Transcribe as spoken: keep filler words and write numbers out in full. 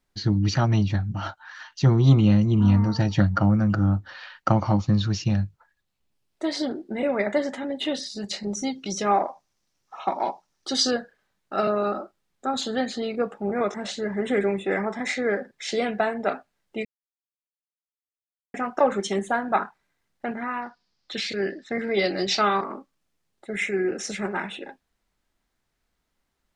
是无效内卷吧，就一年一年都在卷高那个高考分数线。但是没有呀，但是他们确实成绩比较好，就是呃，当时认识一个朋友，他是衡水中学，然后他是实验班的，上倒数前三吧，但他就是分数也能上，就是四川大学。